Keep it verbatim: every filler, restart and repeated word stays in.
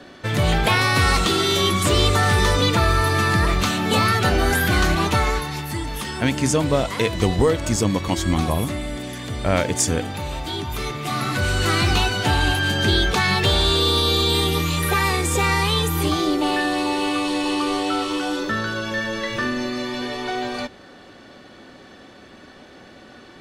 I mean, Kizomba, it, the word Kizomba comes from Angola. Uh, it's a